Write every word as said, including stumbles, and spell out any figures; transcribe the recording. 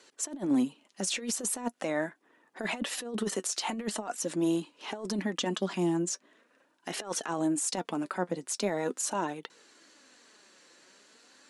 Suddenly, as Teresa sat there, her head filled with its tender thoughts of me, held in her gentle hands, I felt Alan's step on the carpeted stair outside.